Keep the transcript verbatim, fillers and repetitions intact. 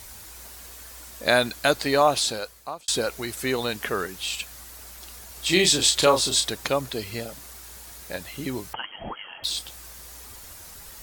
And at the offset, offset, we feel encouraged. Jesus tells us to come to him, and he will be blessed.